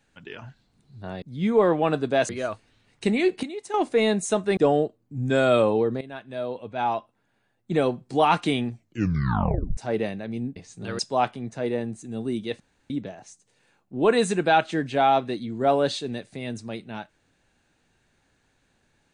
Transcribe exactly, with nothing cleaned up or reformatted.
idea. Nice. You are one of the best. There you go. Can you can you tell fans something they don't know or may not know about, you know, blocking tight end? I mean, there's blocking tight ends in the league, if the best. What is it about your job that you relish and that fans might not?